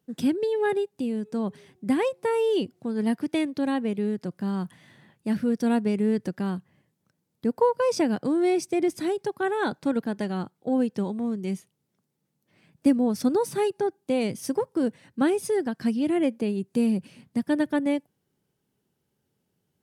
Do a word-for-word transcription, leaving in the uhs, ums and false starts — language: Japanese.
県民割っていうとだいたいこの楽天トラベルとかヤフートラベルとか旅行会社が運営しているサイトから取る方が多いと思うんです。でもそのサイトってすごく枚数が限られていて、なかなかね